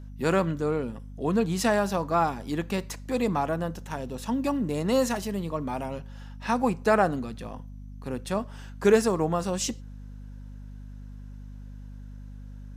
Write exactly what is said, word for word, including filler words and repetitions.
여러분들 오늘 이사야서가 이렇게 특별히 말하는 듯하여도 성경 내내 사실은 이걸 말을 하고 있다라는 거죠. 그렇죠? 그래서 로마서 십